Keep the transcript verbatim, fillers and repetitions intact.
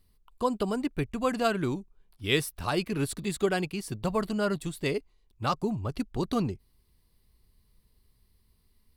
కొంతమంది పెట్టుబడిదారులు ఏ స్థాయికి రిస్క్ తీసుకోడానికి సిద్ధపడుతున్నారో చూస్తే నాకు మతిపోతోంది.